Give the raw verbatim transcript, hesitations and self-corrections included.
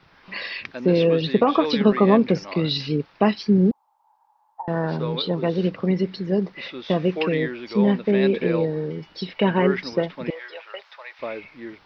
And C'est, this heu, je was sais the pas encore si je auxiliary recommande parce engine que on it. j'ai pas fini. Hem, So it j'ai was regardé les premiers épisodes. this was C'est avec, forty heu, years ago, Tina and the Fey et Fantail heu, Steve Carell, tu version was sais, twenty de years The or Office. twenty-five years